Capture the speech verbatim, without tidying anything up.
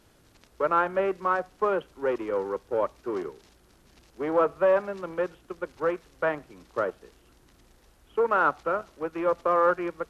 when I made my first radio report to you. We were then in the midst of the great banking crisis. Soon after, with the authority of the